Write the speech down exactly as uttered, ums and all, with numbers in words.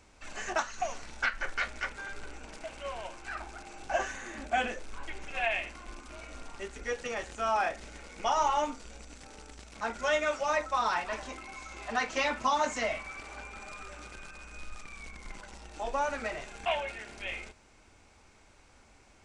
And it, it's a good thing I saw it. Mom! I'm playing on Wi-Fi and I can't and I can't pause it. Hold on a minute. Oh, in your face.